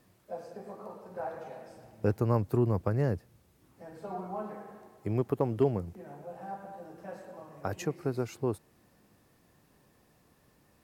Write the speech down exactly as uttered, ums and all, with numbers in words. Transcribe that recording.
Это нам трудно понять. И мы потом думаем, а что произошло